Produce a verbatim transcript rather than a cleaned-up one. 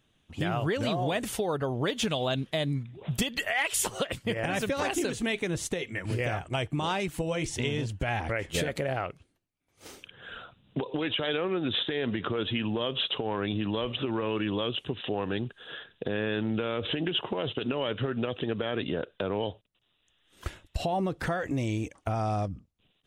He no, really no. went for it original and, and did excellent. Yeah. And I feel impressive. like he was making a statement with yeah. that. Like, my voice mm-hmm. is back. Right, check yeah. it out. Which I don't understand, because he loves touring, he loves the road, he loves performing, and uh, fingers crossed. But no, I've heard nothing about it yet at all. Paul McCartney uh,